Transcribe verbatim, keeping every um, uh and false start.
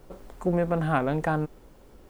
กูมีปัญหาเรื่องการ